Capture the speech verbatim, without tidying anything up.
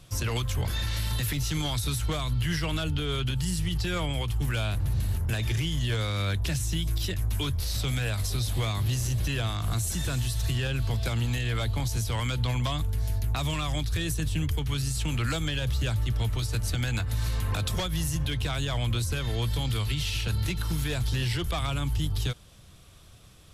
C'est le retour. Effectivement, ce soir du journal de, de dix-huit heures, on retrouve la, la grille euh, classique. Haute sommaire ce soir, visiter un, un site industriel pour terminer les vacances et se remettre dans le bain avant la rentrée. C'est une proposition de l'Homme et la Pierre qui propose cette semaine à trois visites de carrière en Deux-Sèvres, autant de riches découvertes. Les Jeux paralympiques